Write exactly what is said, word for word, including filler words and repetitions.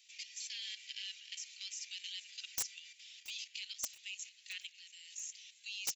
concern um, as regards to where the leather comes from, but you can get lots of amazing organic leathers. We use